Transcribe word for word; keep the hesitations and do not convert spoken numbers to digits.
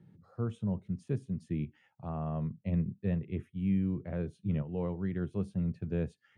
personal consistency. Um, and then if you, as you know, loyal readers listening to this,